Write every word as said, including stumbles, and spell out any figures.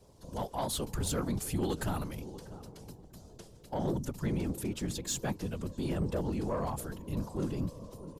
while also preserving fuel economy. All of the premium features expected of a B M W are offered, including